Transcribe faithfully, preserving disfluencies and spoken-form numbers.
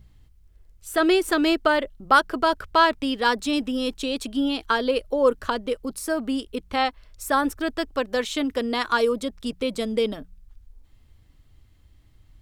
समें समें पर बक्ख बक्ख भारती राज्यें दियें चेचगियें आह्‌ले होर खाद्य उत्सव बी इत्थै सांस्कृतक प्रदर्शन कन्नै आयोजत कीते जंदे न।